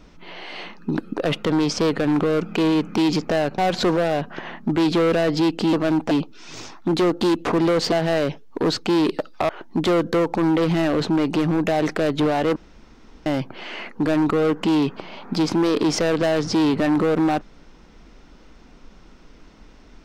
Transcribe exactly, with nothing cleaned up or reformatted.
अष्टमी से गणगौर के तीज तक हर सुबह बिजोरा जी की बनती जो कि फूलों सा है, उसकी जो दो कुंडे हैं उसमें गेहूं डालकर ज्वारे है गणगौर की, जिसमें ईश्वरदास जी गणगौर माता